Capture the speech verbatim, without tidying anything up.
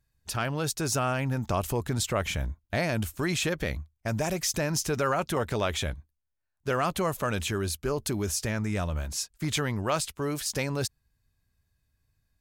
Timeless design and thoughtful construction, and free shipping, and that extends to their outdoor collection. Their outdoor furniture is built to withstand the elements, featuring rust-proof stainless